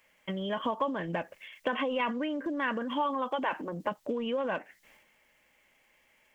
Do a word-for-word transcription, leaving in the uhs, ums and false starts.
อันนี้แล้วเขาก็เหมือนแบบจะพยายามวิ่งขึ้นมาบนห้องแล้วก็แบบเหมือนตะกุยว่าแบบ